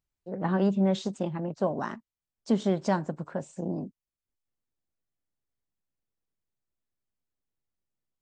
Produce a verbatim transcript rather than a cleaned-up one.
然后一天的事情还没做完，就是这样子不可思议。